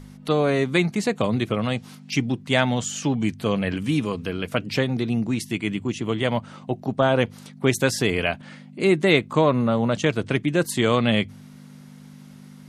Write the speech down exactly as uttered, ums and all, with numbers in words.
e venti secondi, però noi ci buttiamo subito nel vivo delle faccende linguistiche di cui ci vogliamo occupare questa sera, ed è con una certa trepidazione